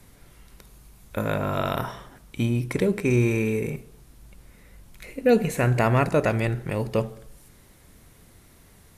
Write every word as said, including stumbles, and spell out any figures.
Ah, y creo que... Creo que Santa Marta también me gustó.